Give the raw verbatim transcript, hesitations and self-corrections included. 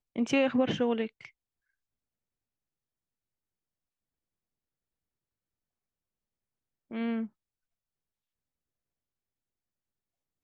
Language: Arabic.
انتي ايه اخبار شغلك؟ امم.